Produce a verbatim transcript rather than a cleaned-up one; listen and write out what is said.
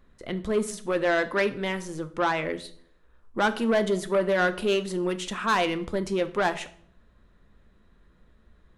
and places where there are great masses of briars, rocky ledges where there are caves in which to hide and plenty of brush.